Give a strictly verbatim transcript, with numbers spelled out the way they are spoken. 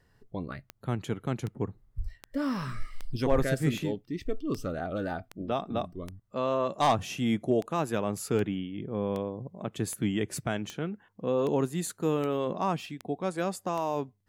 online. Cancer, cancer pur. Da. Jocuri care sunt și... optsprezece plus alea, alea. Da, da. Uh, a, și cu ocazia lansării uh, acestui expansion, uh, ori zis că, a, și cu ocazia asta